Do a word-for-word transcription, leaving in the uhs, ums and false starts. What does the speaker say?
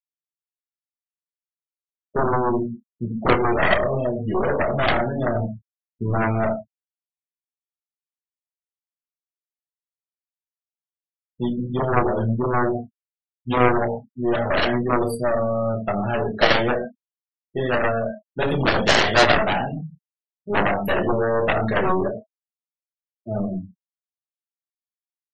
Tôi tôi ở giữa bản ba đó nha, là đi vô là vô vô nhà bạn vô tầm hai mươi cây á, cái nói chung là chạy ra Đà Nẵng là bạn chạy vô Tam Kỳ á.